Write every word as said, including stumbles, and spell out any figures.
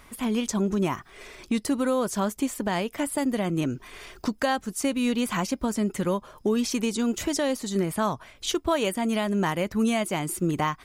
살릴 정부냐. 유튜브로 저스티스 바이 카산드라님. 국가 부채 비율이 사십 퍼센트로 오이시디 중 최저의 수준에서 슈퍼 예산이라는 말에 동의하지 않습니다.